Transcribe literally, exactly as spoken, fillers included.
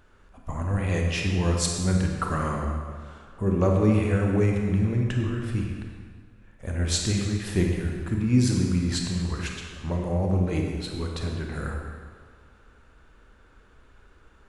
Upon her head she wore a splendid crown, her lovely hair waved kneeling to her feet, and her stately figure could easily be distinguished among all the ladies who attended her.